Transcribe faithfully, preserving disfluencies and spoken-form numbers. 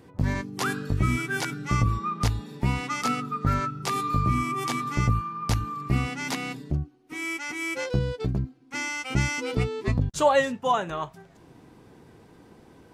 So ayun po ano,